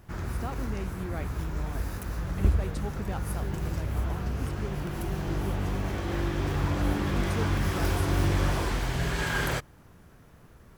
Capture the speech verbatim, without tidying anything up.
Start when they're year eight, year nine. And if they talk about something and they go, oh, I think it's really good for you.